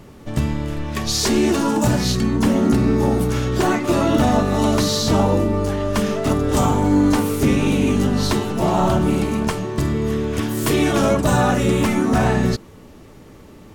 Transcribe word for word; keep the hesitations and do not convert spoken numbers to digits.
See the west wind move like a lover's soul upon the fields of Wally. Feel her body rise.